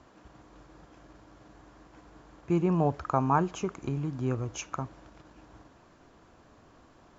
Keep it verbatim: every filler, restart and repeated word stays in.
перемотка мальчик или девочка